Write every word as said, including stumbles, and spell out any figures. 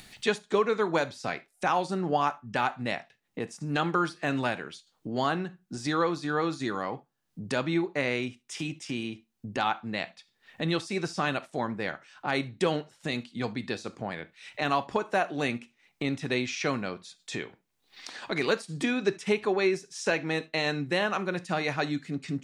Just go to their website, thousand watt dot net. It's numbers and letters, one thousand W A T T dot net. And you'll see the sign-up form there. I don't think you'll be disappointed. And I'll put that link in today's show notes too. Okay, let's do the takeaways segment, and then I'm going to tell you how you can contribute